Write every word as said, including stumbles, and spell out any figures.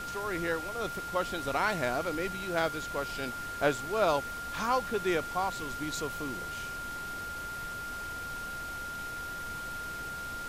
Story here, one of the th questions that I have, and maybe you have this question as well, how could the apostles be so foolish?